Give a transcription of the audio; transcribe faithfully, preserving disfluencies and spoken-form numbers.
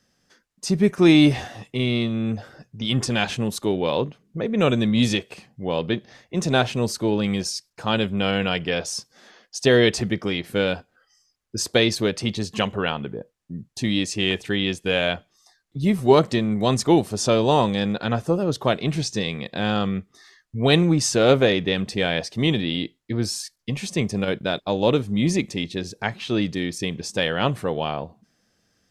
Typically in the international school world, maybe not in the music world, but international schooling is kind of known, I guess, stereotypically for the space where teachers jump around a bit. Two years here, three years there. You've worked in one school for so long, and, and I thought that was quite interesting. Um, when we surveyed the M T I S community, it was interesting to note that a lot of music teachers actually do seem to stay around for a while.